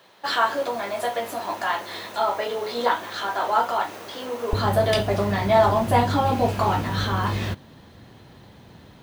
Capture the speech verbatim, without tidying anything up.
นะคะคือตรงนั้นเนี่ยจะเป็นส่วนของการเอ่อไปดูทีหลังนะคะแต่ว่าก่อนที่ลูกค้าจะเดินไปตรงนั้นเนี่ยเราต้องแจ้งเข้าระบบก่อนนะคะ